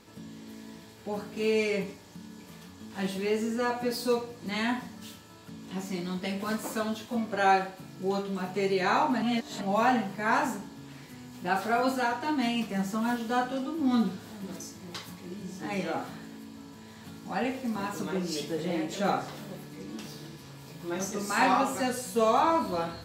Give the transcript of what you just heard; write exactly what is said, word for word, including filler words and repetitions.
Porque às vezes a pessoa, né, assim, não tem condição de comprar o outro material, mas né, óleo em casa, dá para usar também. A intenção é ajudar todo mundo. Aí, ó. Olha que massa bonita, gente, ó. Quanto mais você sova,